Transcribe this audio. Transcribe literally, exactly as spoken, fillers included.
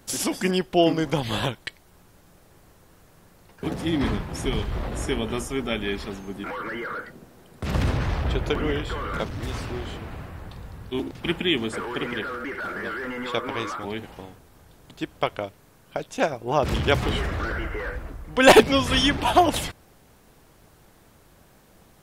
Сука, не полный дамаг. Вот именно. Все, Сева, до свидания сейчас будет. Что ты говоришь? Как не слышу. Припри, Высок, припри. Сейчас происходит. Типа пока. Хотя, ладно, я пушу. Блять, ну заебался.